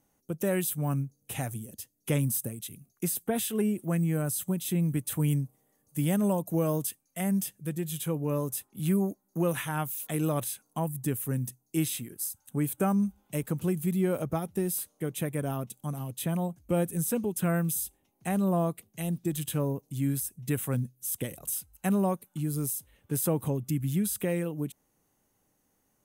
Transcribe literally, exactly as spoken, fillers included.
But there is one caveat: gain staging. Especially when you are switching between the analog world and the digital world, you will have a lot of different issues. We've done a complete video about this, go check it out on our channel. But in simple terms, analog and digital use different scales. Analog uses the so-called D B U scale, which